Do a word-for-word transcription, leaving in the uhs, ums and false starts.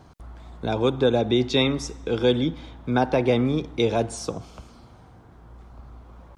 La route de la baie James relie Matagami et Radisson.